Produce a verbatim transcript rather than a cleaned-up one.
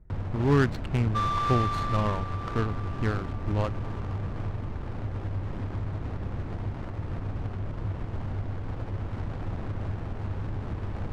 The words came in a cold snarl, curdling Pierre's blood.